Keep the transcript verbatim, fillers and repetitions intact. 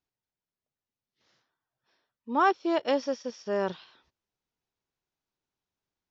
мафия ссср